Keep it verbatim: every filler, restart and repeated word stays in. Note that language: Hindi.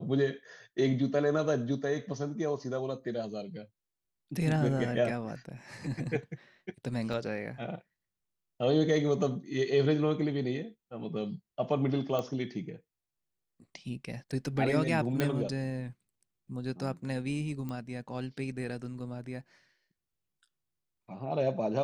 मुझे एक जूता लेना था, जूता एक पसंद किया, वो सीधा बोला तेरह हजार का। तेरह मैं हजार क्या क्या बात है। ये तो महंगा हो जाएगा। हाँ, हमें ये क्या है कि मतलब ये एवरेज लोगों के लिए भी नहीं है, तो मतलब अपर मिडिल क्लास के लिए ठीक है। ठीक है, तो ये तो बढ़िया हो गया। दार्जिलिंग घूमने आपने लोग मुझे जाते हैं। मुझे तो हाँ आपने अभी ही घुमा दिया, कॉल पे ही देहरादून घुमा दिया। हाँ, अरे आप आ जाओ,